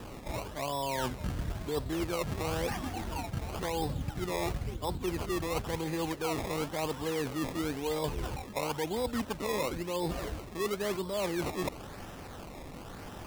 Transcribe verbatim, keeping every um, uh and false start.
Um, they're big up front. So, you know, I'm pretty sure they'll come in here with those same kind of players this year as well. Uh, but we'll be prepared, you know. It really doesn't matter. It's just